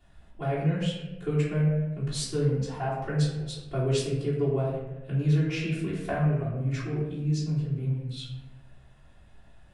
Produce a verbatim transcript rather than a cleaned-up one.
Wagoners, coachmen, and postilions have principles by which they give the way, and these are chiefly founded on mutual ease and convenience.